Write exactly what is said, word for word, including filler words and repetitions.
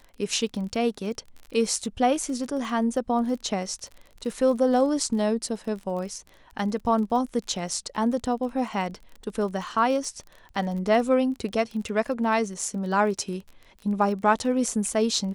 if she can take it, is to place his little hands upon her chest, to fill the lowest notes of her voice, and upon both the chest and the top of her head to fill the highest, and endeavoring to get him to recognize the similarity in vibratory sensation